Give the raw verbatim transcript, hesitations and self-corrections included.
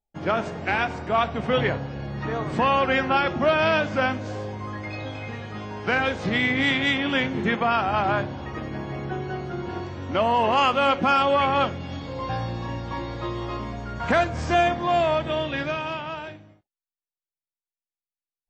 Just ask God to fill you. For in thy presence there's healing divine. No other power can save, Lord, only thine.